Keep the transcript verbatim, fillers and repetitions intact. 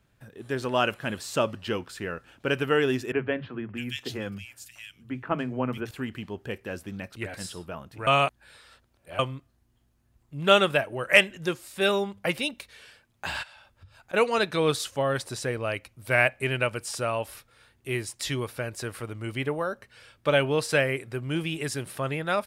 there's a lot of kind of sub-jokes here. But at the very least, it eventually leads, eventually to, him leads to him becoming one of the three people picked as the next yes. potential Valentine. Uh, um, none of that worked. And the film, I think, I don't want to go as far as to say, like, that in and of itself is too offensive for the movie to work. But I will say the movie isn't funny enough